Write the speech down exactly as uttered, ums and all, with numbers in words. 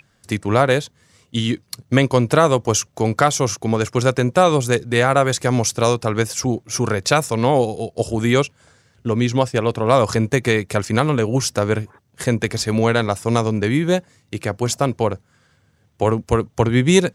titulares y me he encontrado pues con casos como después de atentados de, de árabes que han mostrado tal vez su, su rechazo, ¿no? O, o judíos, lo mismo hacia el otro lado. Gente que, que al final no le gusta ver gente que se muera en la zona donde vive y que apuestan por, por, por, por vivir